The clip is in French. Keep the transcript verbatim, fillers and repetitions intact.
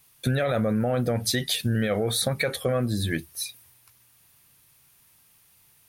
Soutenir l'amendement identique numéro cent quatre-vingt-dix-huit.